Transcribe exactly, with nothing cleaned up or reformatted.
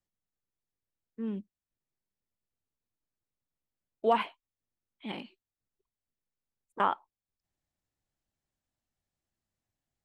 Ừ. Uầy, này, sợ.